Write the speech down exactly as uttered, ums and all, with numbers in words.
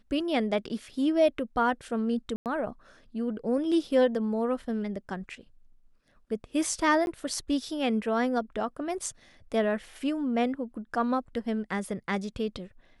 opinion that if he were to part from me tomorrow, you would only hear the more of him in the country. With his talent for speaking and drawing up documents, there are few men who could come up to him as an agitator,